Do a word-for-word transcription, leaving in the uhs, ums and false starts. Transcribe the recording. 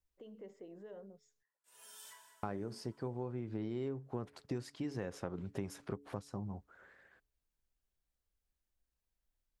trinta e seis anos. Ah, eu sei que eu vou viver o quanto Deus quiser, sabe? Não tem essa preocupação, não.